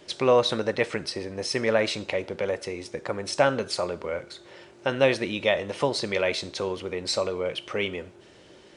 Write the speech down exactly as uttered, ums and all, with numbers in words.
explore some of the differences in the simulation capabilities that come in standard SolidWorks and those that you get in the full simulation tools within SolidWorks Premium.